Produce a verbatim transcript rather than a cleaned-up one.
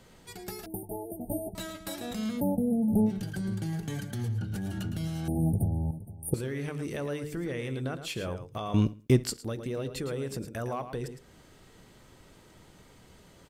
So there you have the L A three A in a nutshell. Um, it's like the L A two A, it's an L O P based